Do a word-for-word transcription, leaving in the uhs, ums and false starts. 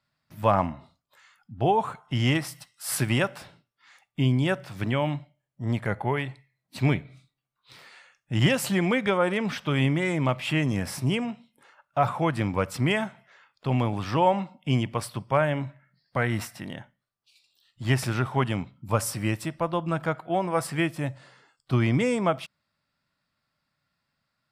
вам. Бог есть свет, и нет в нем никакой тьмы. Если мы говорим, что имеем общение с Ним, а ходим во тьме, то мы лжем и не поступаем поистине. Если же ходим во свете, подобно как Он во свете, то имеем общение